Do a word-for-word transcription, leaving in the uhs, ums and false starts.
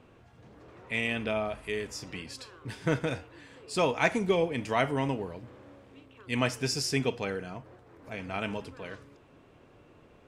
and uh, it's a beast. So I can go and drive around the world. In my this is single player now. I am not in multiplayer.